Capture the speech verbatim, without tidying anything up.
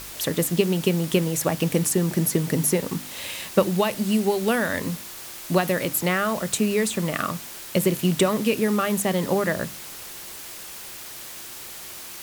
or just give me, give me, give me so I can consume, consume, consume. But what you will learn, whether it's now or two years from now, is that if you don't get your mindset in order,